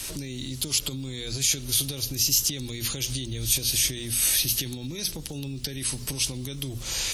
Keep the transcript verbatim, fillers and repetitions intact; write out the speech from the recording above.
И то, что мы за счет государственной системы и вхождения, вот сейчас еще и в систему ОМС по полному тарифу в прошлом году